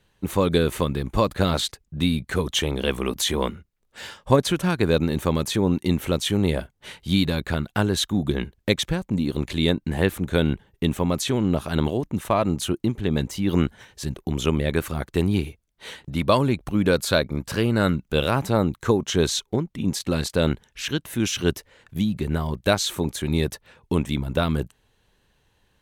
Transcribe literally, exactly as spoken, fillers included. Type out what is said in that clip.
Folge von dem Podcast Die Coaching-Revolution. Heutzutage werden Informationen inflationär. Jeder kann alles googeln. Experten, die ihren Klienten helfen können, Informationen nach einem roten Faden zu implementieren, sind umso mehr gefragt denn je. Die Baulig-Brüder zeigen Trainern, Beratern, Coaches und Dienstleistern Schritt für Schritt, wie genau das funktioniert und wie man damit